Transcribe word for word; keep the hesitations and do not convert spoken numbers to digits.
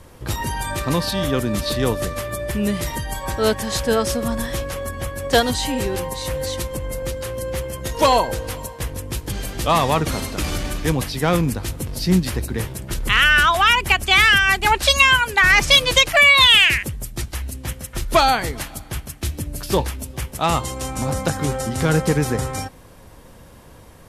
楽しい夜にしようぜ。ねえ、私と遊ばない？楽しい夜にしましょう。フォー！ああ、悪かった。でも違うんだ。信じてくれ。ああ、悪かった。でも違うんだ。信じてくれ。ファイブ！くそ。ああ、まったくイカれてるぜ。